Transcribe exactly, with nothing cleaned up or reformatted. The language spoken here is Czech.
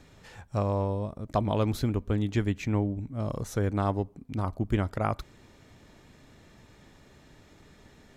Tam ale musím doplnit, že většinou se jedná o nákupy na krátko.